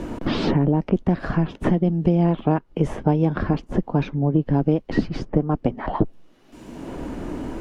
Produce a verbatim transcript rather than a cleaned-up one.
Salaketa jartzearen beharra ezbaian jartzeko asmorik gabe sistema penala.